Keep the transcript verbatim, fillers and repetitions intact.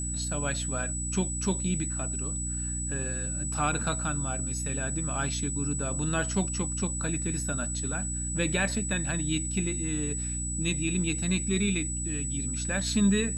Savaş var. Çok çok iyi bir kadro. Ee, Tarık Akan var mesela, değil mi? Ayşe Guruda. Bunlar çok çok çok kaliteli sanatçılar ve gerçekten hani yetkili e, ne diyelim yetenekleriyle e, girmişler. Şimdi